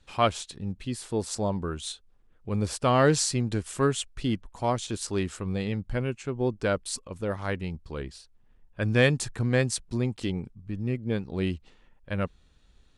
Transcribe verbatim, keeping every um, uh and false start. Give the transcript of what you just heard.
hushed in peaceful slumbers, when the stars seemed to first peep cautiously from the impenetrable depths of their hiding place, and then to commence blinking benignantly and